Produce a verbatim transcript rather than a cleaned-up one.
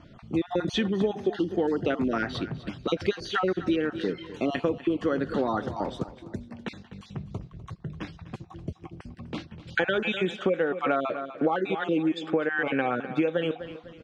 We won Super Bowl forty-four with them last year. Let's get started with the interview, and I hope you enjoy the collage also. I know you use Twitter, but uh, why do you really use Twitter, and uh, do you have any